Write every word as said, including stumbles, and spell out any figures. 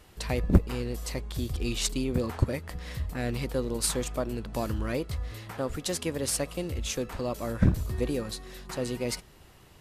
type in TechGeek H D real quick and hit the little search button at the bottom right. Now if we just give it a second, it should pull up our videos. So as you guys